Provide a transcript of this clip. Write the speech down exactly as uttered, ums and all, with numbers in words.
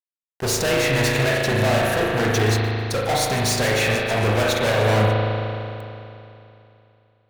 The station is connected via footbridges to Austin Station on the West Rail Line.